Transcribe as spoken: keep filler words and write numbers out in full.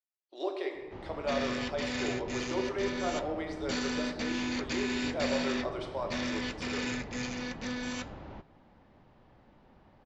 Looking, coming out of high school, was Notre Dame kind of always the, the destination for you? Did you have other, other spots you would consider?